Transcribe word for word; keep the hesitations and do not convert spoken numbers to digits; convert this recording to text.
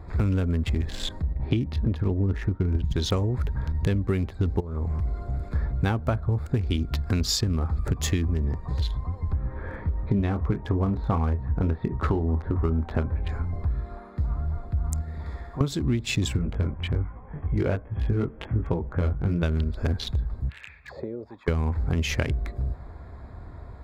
and lemon juice. Heat until all the sugar is dissolved, then bring to the boil. Now back off the heat and simmer for two minutes. You can now put it to one side and let it cool to room temperature. Once it reaches room temperature, you add the syrup to the vodka and lemon zest. Seal the jar and shake.